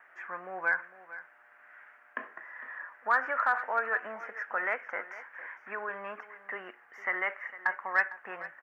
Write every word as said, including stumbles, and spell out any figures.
remover. Once you have all your insects collected, you will need to select a correct pin.